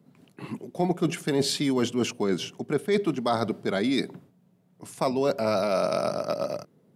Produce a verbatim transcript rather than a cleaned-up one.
como que eu diferencio as duas coisas? O prefeito de Barra do Piraí falou... A,